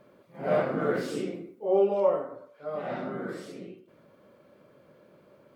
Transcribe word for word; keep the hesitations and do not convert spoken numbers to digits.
have mercy. O Lord, have mercy.